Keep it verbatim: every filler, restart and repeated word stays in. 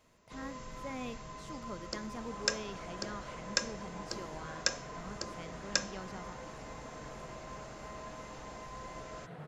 它在漱口的当下会不会还要含住很久啊？然后才能够让药效发挥？